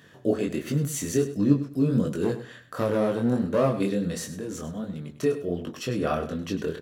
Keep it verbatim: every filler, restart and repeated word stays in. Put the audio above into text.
O hedefin size uyup uymadığı kararının da verilmesinde zaman limiti oldukça yardımcıdır.